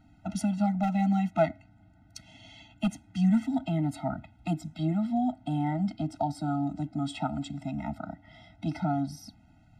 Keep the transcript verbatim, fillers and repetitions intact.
episode to talk about van life, but it's beautiful and it's hard. It's beautiful and it's also the most challenging thing ever, because